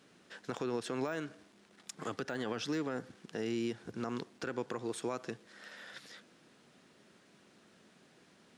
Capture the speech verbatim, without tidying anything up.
знаходилось онлайн. Питання важливе, і нам треба проголосувати